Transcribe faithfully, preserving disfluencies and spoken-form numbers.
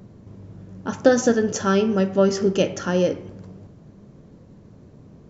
After a certain time my voice would get tired